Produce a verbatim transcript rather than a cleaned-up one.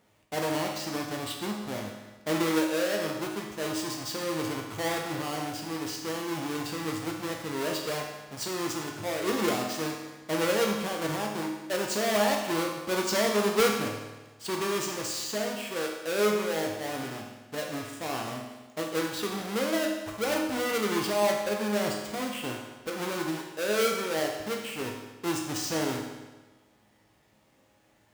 had an accident on a street corner. And they were all in different places, and someone was in a car behind, and someone was standing here, and someone was looking up to the restaurant, and someone was in the car in the accident, and they all recount what happened, and it's all accurate, but it's all a little different. So there is an essential overall harmony that we find, and, and so we may not quite be able to resolve every last tension, but we know the overall picture is the same.